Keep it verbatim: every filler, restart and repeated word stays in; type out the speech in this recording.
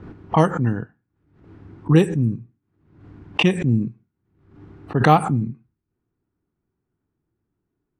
partner, written, kitten, forgotten.